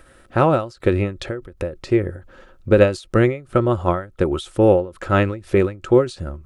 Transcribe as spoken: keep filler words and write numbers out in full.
How else could he interpret that tear but as springing from a heart that was full of kindly feeling towards him?